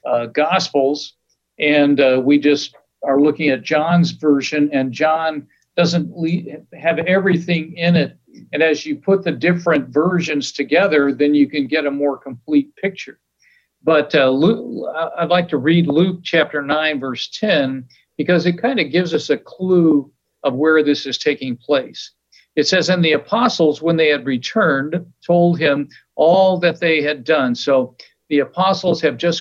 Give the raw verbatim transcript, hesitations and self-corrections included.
uh, Gospels, and uh, we just are looking at John's version, and John doesn't le- have everything in it. And as you put the different versions together, then you can get a more complete picture. But uh, Luke, I'd like to read Luke chapter nine, verse ten, because it kind of gives us a clue of where this is taking place. It says, and the apostles, when they had returned, told him all that they had done. So the apostles have just